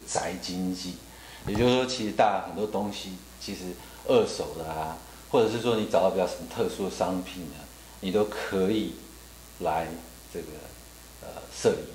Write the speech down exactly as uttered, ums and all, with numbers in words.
宅经济，也就是说，其实大家很多东西其实二手的啊，或者是说你找到比较什么特殊的商品呢，你都可以来这个呃摄影